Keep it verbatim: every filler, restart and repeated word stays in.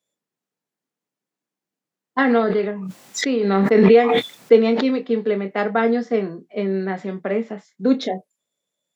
Ah, no, llegan sí, no, tendrían tenían que que implementar baños en en las empresas, duchas.